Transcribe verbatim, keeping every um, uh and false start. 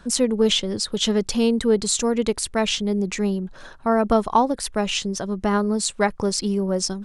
Answered wishes, which have attained to a distorted expression in the dream, are above all expressions of a boundless, reckless egoism.